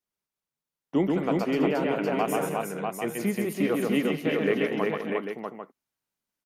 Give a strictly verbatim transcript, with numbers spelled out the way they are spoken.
Dunkle Materie hat eine Masse, entzieht sich jedoch jeglicher Elektromagnetismus.